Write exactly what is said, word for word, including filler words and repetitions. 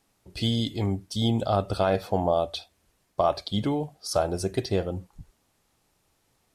Kopie im DIN A drei Format, bat Guido seine Sekretärin.